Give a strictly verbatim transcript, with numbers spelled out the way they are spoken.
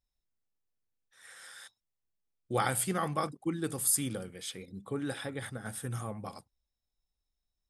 وعارفين عن بعض كل تفصيلة يا باشا، يعني كل حاجة احنا عارفينها عن بعض.